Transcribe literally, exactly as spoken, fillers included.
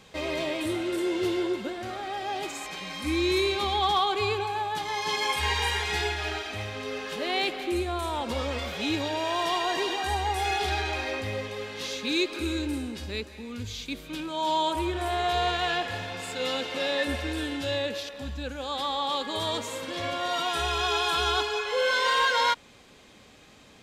Și cântecul și florile să te întâlnești cu dragostea.